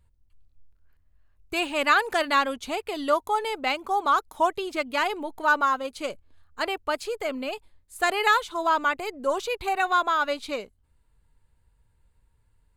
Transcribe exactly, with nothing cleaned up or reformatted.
તે હેરાન કરનારું છે કે લોકોને બેંકોમાં ખોટી જગ્યાએ મૂકવામાં આવે છે અને પછી તેમને સરેરાશ હોવા માટે દોષી ઠેરવવામાં આવે છે.